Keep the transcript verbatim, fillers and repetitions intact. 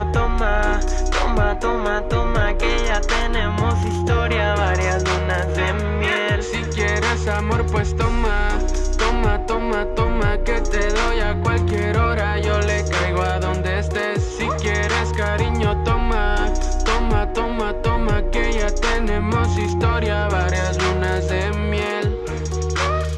Toma, toma, toma, toma, que ya tenemos historia, varias lunas de miel. Si quieres amor, pues toma, toma, toma, toma, que te doy a cualquier hora, yo le caigo a donde estés. Si quieres cariño, toma, toma, toma, toma, que ya tenemos historia, varias lunas de miel.